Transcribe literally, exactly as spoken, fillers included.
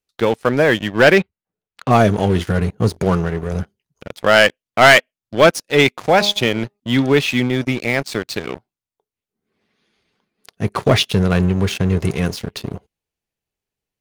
go from there. You ready? I am always ready. I was born ready, brother. That's right. All right. What's a question you wish you knew the answer to? A question that I wish I knew the answer to.